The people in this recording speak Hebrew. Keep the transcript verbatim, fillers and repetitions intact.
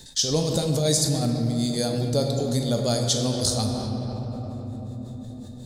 שלום, מתן וייסמן מעמותת עוגן לבית, שלום לך.